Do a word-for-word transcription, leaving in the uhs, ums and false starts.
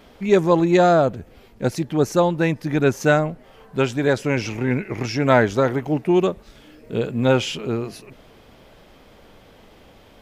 e avaliar a situação da integração das direções regionais da agricultura nas